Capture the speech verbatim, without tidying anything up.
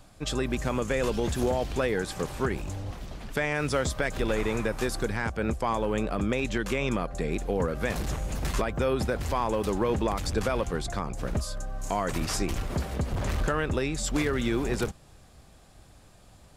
eventually become available to all players for free. Fans are speculating that this could happen following a major game update or event, like those that follow the Roblox Developers Conference, R D C. Currently, Suiryu is a